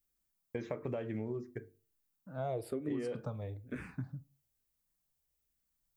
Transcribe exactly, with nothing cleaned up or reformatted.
Fez faculdade de música. Ah, eu sou E músico eu, também.